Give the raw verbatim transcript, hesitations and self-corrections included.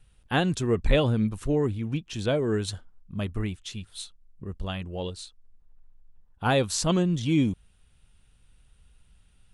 "And to repel him before he reaches ours, my brave chiefs," replied Wallace, "I have summoned you."